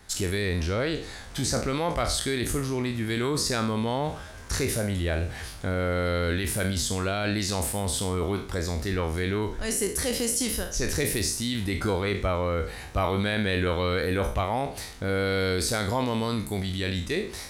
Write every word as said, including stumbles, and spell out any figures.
qu'il y avait Enjoy, tout simplement parce que les folles journées du vélo, c'est un moment très familial. Euh, les familles sont là, les enfants sont heureux de présenter leur vélo. Oui, c'est très festif. C'est très festif, décoré par, euh, par eux-mêmes et, leur, et leurs parents. Euh, c'est un grand moment de convivialité.